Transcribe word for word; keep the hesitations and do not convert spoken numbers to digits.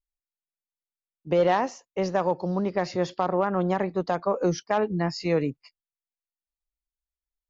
Beraz, ez dago komunikazio esparruan oinarritutako euskal naziorik.